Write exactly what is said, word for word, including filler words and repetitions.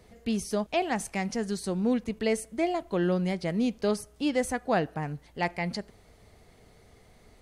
piso en las canchas de uso múltiples de la colonia Llanitos y de Zacualpan. La cancha